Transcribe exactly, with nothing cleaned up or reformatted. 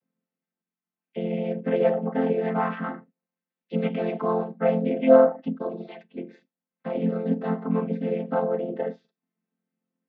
Eh, pero ya como que me dio de baja y me quedé con Prime Video y con Netflix. Ahí es donde están como mis series favoritas.